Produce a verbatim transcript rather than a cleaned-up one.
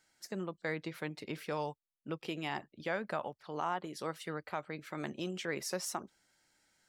It's going to look very different if you're looking at yoga or Pilates or if you're recovering from an injury. So some